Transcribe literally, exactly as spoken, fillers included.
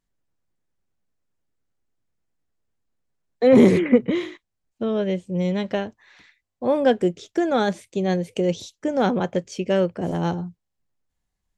うんそうですね。なんか、音楽聴くのは好きなんですけど、弾くのはまた違うから、